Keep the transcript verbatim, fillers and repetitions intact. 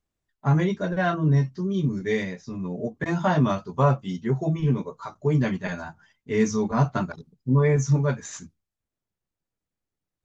アメリカであのネットミームで、そのオッペンハイマーとバービー両方見るのがかっこいいんだみたいな映像があったんだけど、その映像がですね、